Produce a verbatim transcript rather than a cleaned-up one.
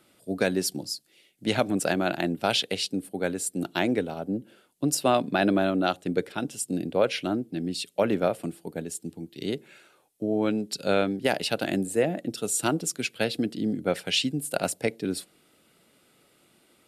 Frugalismus. Wir haben uns einmal einen waschechten Frugalisten eingeladen, und zwar meiner Meinung nach den bekanntesten in Deutschland, nämlich Oliver von frugalisten punkt de. Und ähm, ja, ich hatte ein sehr interessantes Gespräch mit ihm über verschiedenste Aspekte des